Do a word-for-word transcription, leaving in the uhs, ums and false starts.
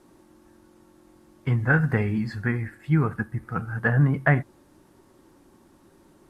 In those days very few of the people had any idea.